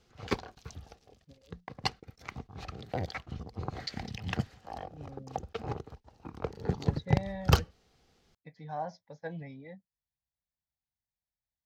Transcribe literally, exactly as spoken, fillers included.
मुझे इतिहास पसंद नहीं है।